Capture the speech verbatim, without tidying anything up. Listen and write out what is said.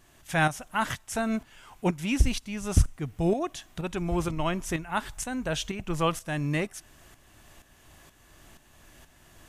Vers achtzehn. Und wie sich dieses Gebot, dritte Mose neunzehn, achtzehn, da steht, du sollst deinen Nächsten